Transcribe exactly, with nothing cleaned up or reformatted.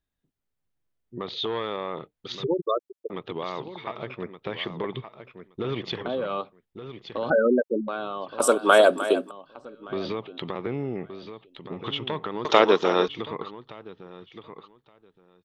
بس هو بس برضه لما تبقى حقك متاخد برضه لازم تسيب. ايوه اه اه هيقول لك والله حصلت معايا قبل كده. بالظبط. وبعدين ما كنتش متوقع ان قلت عادي هتلخ